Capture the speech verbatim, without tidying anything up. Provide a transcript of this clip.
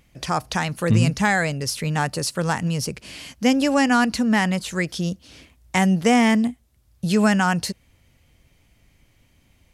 tough time for mm-hmm. the entire industry, not just for Latin music. Then you went on to manage Ricky, and then you went on to